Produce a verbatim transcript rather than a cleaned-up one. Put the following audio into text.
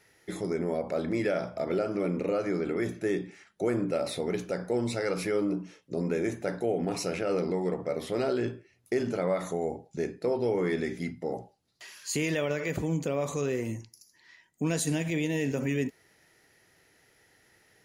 Hijo de Nueva Palmira, hablando en Radio del Oeste, cuenta sobre esta consagración donde destacó, más allá del logro personal, el trabajo de todo el equipo. Sí, la verdad que fue un trabajo de un nacional que viene del dos mil veinte.